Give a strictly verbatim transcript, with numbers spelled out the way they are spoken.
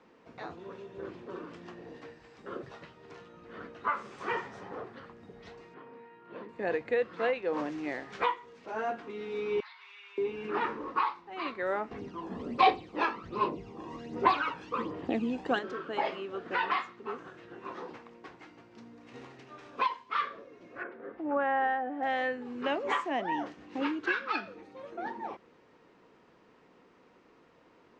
Got a good play going here. Puppy. Hey, girl. Are you contemplating evil things, please? Well, hello, Sunny. How you doing?